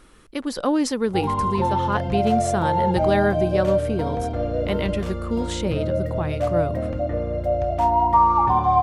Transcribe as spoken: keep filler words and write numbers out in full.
It was always a relief to leave the hot beating sun and the glare of the yellow fields and enter the cool shade of the quiet grove.